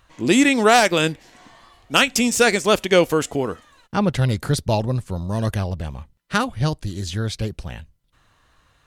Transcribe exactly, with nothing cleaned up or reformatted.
leading Ragland. nineteen seconds left to go first quarter. I'm attorney Chris Baldwin from Roanoke, Alabama. How healthy is your estate plan?